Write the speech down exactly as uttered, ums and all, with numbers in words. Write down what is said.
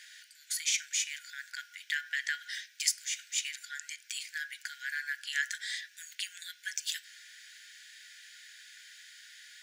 उसे शमशेर खान का बेटा पैदा हुआ, जिसको शमशेर खान ने देखना भी गवारा ना किया था। उनकी मोहब्बत या